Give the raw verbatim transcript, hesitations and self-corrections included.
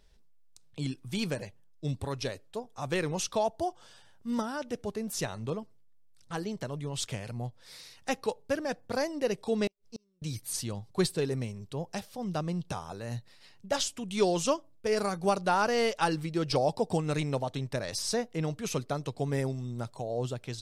il vivere un progetto, avere uno scopo, ma depotenziandolo all'interno di uno schermo. Ecco, per me prendere come indizio questo elemento è fondamentale. Da studioso per guardare al videogioco con rinnovato interesse e non più soltanto come una cosa che